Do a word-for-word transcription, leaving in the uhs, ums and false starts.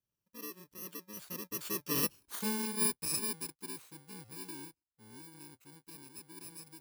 ಪ್ರಾಜೆಕ್ಟ್ನ ಸರಿಪಡಿಸೋಕೆ ಬರ್ತೀರಿ ಸುದ್ದಿ ಹೇಳಿ ನೀವು ನಿಮ್ಮ ಚಿಂತೆನೆಲ್ಲ ದೂರ ಮಾಡಬೇಕು.